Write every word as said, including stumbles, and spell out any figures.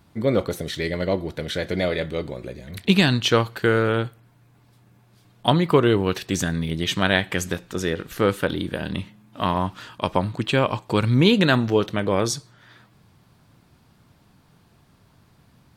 Gondolkoztam is régen, meg aggódtam is rajta, hogy nehogy ebből gond legyen. Igen, csak uh, amikor ő volt tizennégy, és már elkezdett azért fölfelívelni a apamkutya, akkor még nem volt meg az,